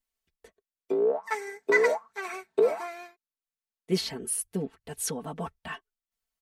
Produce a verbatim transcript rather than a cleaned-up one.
Det känns stort att sova borta.